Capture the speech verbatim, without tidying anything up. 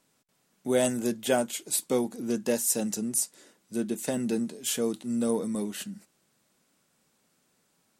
When the judge spoke the death sentence, the defendant showed no emotion.